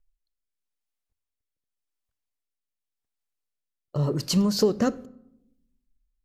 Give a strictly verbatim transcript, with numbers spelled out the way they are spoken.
あ、うちもそう、た